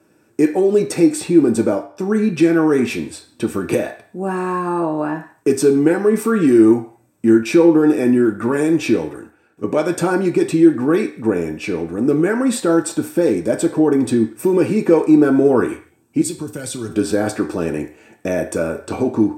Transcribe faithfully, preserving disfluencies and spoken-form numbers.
It only takes humans about three generations to forget. Wow. It's a memory for you, your children, and your grandchildren. But by the time you get to your great-grandchildren, the memory starts to fade. That's according to Fumihiko Imamori. He's a professor of disaster planning at uh, Tohoku